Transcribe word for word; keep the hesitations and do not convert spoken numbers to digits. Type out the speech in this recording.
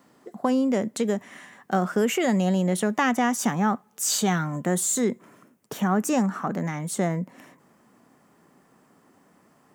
婚姻的这个呃合适的年龄的时候，大家想要抢的是条件好的男生。